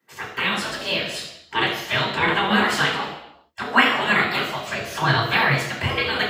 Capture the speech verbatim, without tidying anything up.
Thousands of years, but it's still part of the water cycle. The way water infiltrates soil varies depending on the